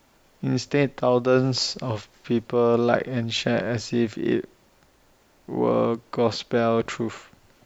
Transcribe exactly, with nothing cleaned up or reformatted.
instead thousands of people liked and shared as if IT were gospel truth